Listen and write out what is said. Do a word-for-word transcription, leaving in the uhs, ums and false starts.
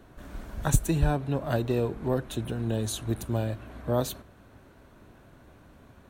I still have no idea what to do next with my rasp.